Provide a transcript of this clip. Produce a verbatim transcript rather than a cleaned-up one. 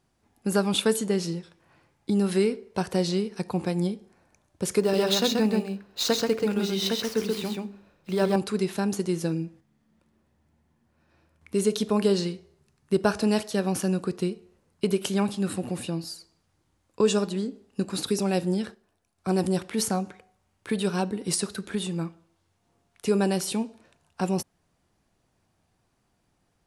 Nous avons choisi d'agir, innover, partager, accompagner, parce que derrière, derrière chaque, chaque donnée, chaque, chaque technologie, chaque, chaque solution, solution, il y a avant tout des femmes et des hommes. Des équipes engagées, des partenaires qui avancent à nos côtés et des clients qui nous font confiance. Aujourd'hui, nous construisons l'avenir, un avenir plus simple, plus durable et surtout plus humain. Théoma Nation avance.